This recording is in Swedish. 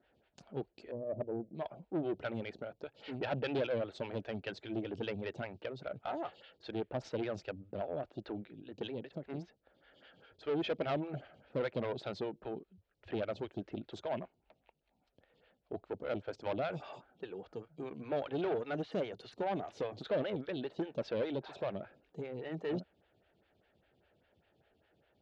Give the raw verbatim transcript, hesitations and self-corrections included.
Och eh, hade ja, O-planeringsmöte. Mm. Vi hade en del öl som helt enkelt skulle ligga lite längre i tankar och sådär. Ah. Så det passade ganska bra att vi tog lite ledigt faktiskt. Mm. Så var vi i Köpenhamn förra veckan och sen så på fredag så åkte vi till Toscana. Och var på ölfestival där. Oh, det låter, det låter när du säger Toscana. Så. Toscana är väldigt fint, alltså jag gillar Toscana. Det är inte